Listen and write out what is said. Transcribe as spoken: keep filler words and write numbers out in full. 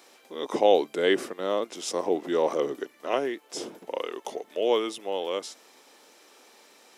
We'll call it a day for now. Just I hope you all have a good night. Probably record more of this more or less.